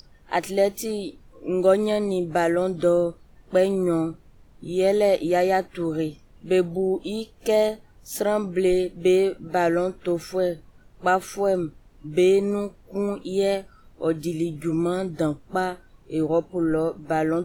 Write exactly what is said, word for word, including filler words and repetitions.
athlète ngonya ni Ballon d'Or kpenyon yele Yaya Touré bebu ike sramble be ballon tofue bafuem be nu kun ye odili juman dan pa Europe lo ballon